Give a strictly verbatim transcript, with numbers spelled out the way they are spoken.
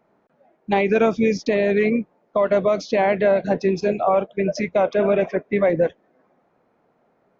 Neither of his starring quarterbacks, Chad Hutchinson or Quincy Carter, were effective either.